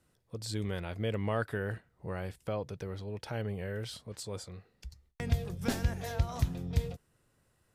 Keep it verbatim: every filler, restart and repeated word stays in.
Let's zoom in. I've made a marker where I felt that there was a little timing errors. Let's listen.